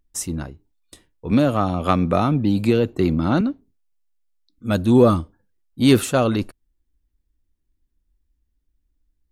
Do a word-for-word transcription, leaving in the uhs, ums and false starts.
סיני. אומר הרמב"ם באיגרת תימן, מדוע אי אפשר להיכנס